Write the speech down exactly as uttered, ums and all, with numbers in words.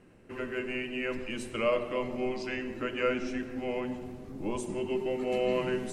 Благоговением и страхом Божиим, входящих вонь, Господу помолимся.